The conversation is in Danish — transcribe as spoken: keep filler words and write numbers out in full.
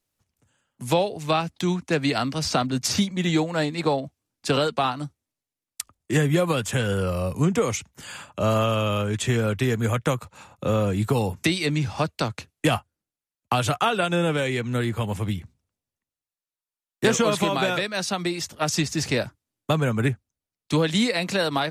Hvor var du, da vi andre samlede ti millioner ind i går til Red Barnet? Ja, jeg var taget uh, udendørs uh, til D M i hotdog uh, i går. D M i hotdog? Ja. Altså alt andet end at være hjemme, når de kommer forbi. Jeg ja, sørger for at mig, være... Hvem er så mest racistisk her? Hvad mener du med det? Du har lige anklaget mig